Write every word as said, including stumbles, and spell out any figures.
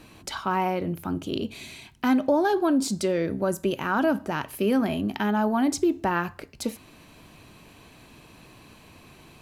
tired and funky. And all I wanted to do was be out of that feeling, and I wanted to be back to